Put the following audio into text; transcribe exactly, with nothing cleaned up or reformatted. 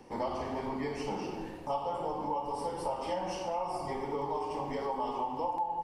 raczej nie lubię przeżyć. Na pewno była to sekcja ciężka, z niewydolnością wielonarządową.